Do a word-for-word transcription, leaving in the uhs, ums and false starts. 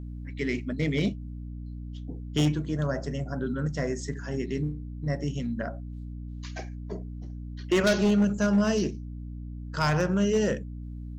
කියලා එහෙම නෙමෙයි හේතු කියන වචනයෙන් හඳුන්වන චෛතසික හය යෙදෙන්නේ නැති හින්දා. ඒ වගේම තමයි කර්මය